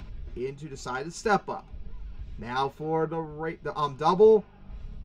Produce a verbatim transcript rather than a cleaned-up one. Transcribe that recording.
into the side of step up. Now for the right, the um double.